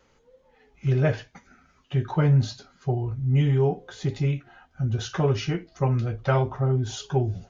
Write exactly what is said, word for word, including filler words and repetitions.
He left Duquesne for New York City, and earned a scholarship from the Dalcroze School.